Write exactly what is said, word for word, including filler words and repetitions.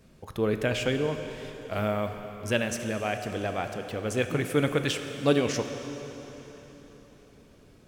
aktualitásairól. Zelenszky leváltja, vagy leválthatja a vezérkari főnököt, és nagyon sok